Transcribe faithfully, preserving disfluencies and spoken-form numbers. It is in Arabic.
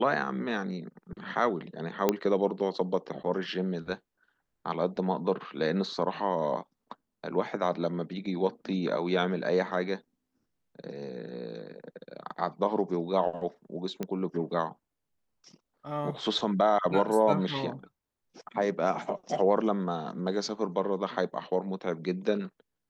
والله يا عم يعني حاول يعني حاول كده برضه اظبط حوار الجيم ده على قد ما اقدر، لان الصراحة الواحد عاد لما بيجي يوطي او يعمل اي حاجة، آه، عاد ظهره بيوجعه وجسمه كله بيوجعه. اه. وخصوصا بقى لا بره، مش الصراحة. يعني هيبقى ح- حوار لما لما اجي اسافر بره، ده هيبقى حوار متعب جدا.